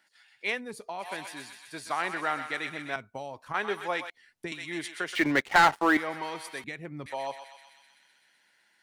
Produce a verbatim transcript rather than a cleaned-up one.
And this offense is designed around getting him that ball, kind of like they use Christian McCaffrey almost. They get him the ball